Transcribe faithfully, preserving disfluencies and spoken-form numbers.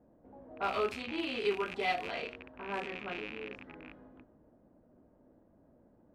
uh, O T D, it would get like one hundred twenty views.